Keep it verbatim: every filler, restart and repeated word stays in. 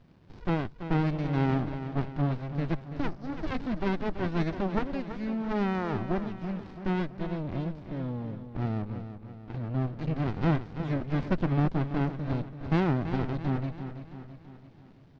You're such a motivated